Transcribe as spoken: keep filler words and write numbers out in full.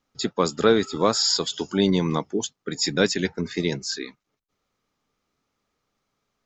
Позвольте поздравить Вас со вступлением на пост Председателя Конференции.